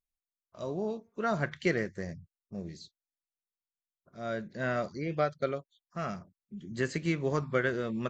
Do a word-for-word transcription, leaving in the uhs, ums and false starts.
अ, वो पूरा हटके रहते हैं मूवीज। ये बात कर लो। हाँ, जैसे कि बहुत बड़े अ,